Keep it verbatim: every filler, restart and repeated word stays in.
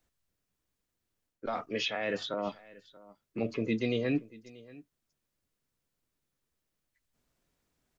لا مش عارف صراحة. ممكن تديني هند؟